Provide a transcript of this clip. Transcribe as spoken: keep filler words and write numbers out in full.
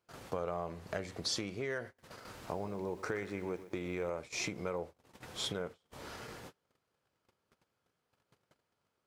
But um, as you can see here, I went a little crazy with the uh, sheet metal snips.